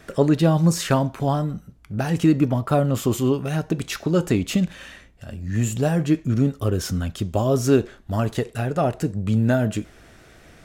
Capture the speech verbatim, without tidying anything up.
alacağımız şampuan, belki de bir makarna sosu veyahut da bir çikolata için yani yüzlerce ürün arasından, ki bazı marketlerde artık binlerce